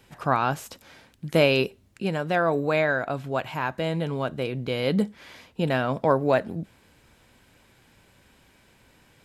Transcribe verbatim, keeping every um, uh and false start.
crossed, they, you know, they're aware of what happened and what they did, you know, or what